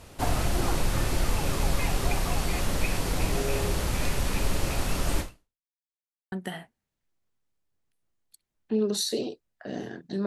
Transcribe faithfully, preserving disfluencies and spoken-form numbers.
انتهى. بصي، آه،